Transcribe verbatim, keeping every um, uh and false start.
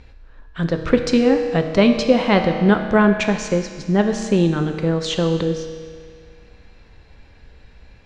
and a prettier, a daintier head of nut-brown tresses was never seen on a girl's shoulders.